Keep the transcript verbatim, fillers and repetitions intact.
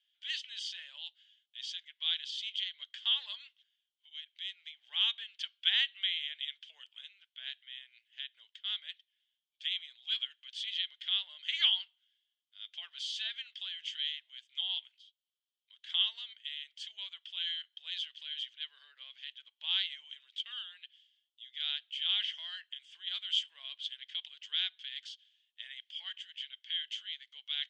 business sale, they said goodbye to C J McCollum, who had been the Robin to Batman in Portland. Batman had no comment. Damian Lillard, but C J McCollum, he gone. Uh, part of a seven-player trade with New Orleans. McCollum and two other player, Blazer players you've never heard of head to the Bayou. In return, you got Josh Hart and three other scrubs and a couple of draft picks and a partridge in a pear tree that go back